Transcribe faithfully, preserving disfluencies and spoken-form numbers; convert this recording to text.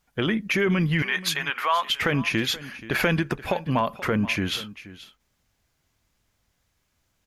Elite German units in advanced trenches defended the pockmarked trenches.